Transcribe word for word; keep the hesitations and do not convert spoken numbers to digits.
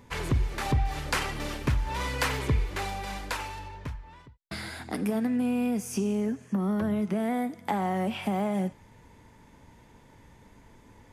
I'm gonna miss you more than I have.